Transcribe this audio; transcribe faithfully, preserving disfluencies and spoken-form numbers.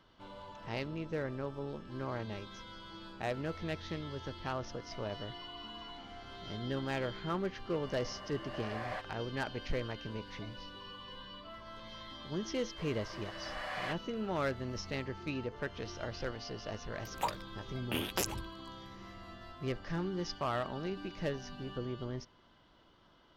I am neither a noble nor a knight. I have no connection with the palace whatsoever. And no matter how much gold I stood to gain, I would not betray my convictions. Valencia has paid us, yes. Nothing more than the standard fee to purchase our services as her escort. Nothing more. We have come this far only because we believe Valencia